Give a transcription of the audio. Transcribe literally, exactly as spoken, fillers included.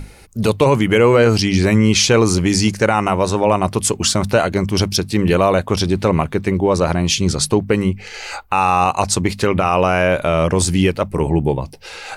do toho výběrového řízení šel s vizí, která navazovala na to, co už jsem v té agentuře předtím dělal jako ředitel marketingu a zahraničních zastoupení a, a co bych chtěl dále rozvíjet a prohlubovat.